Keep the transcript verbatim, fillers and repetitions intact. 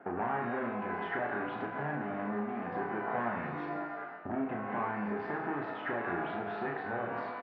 A wide range of strikers depending on the needs of the clients. We can find the simplest strikers of six notes.